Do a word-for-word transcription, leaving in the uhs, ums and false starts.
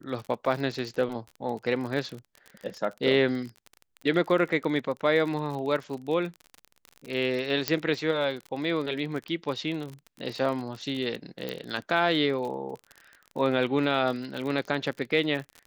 los papás necesitamos o queremos eso. Exacto. Eh, yo me acuerdo que con mi papá íbamos a jugar fútbol. Eh, él siempre se iba conmigo en el mismo equipo, así, ¿no? Estábamos así en, en la calle o, o en alguna, alguna cancha pequeña.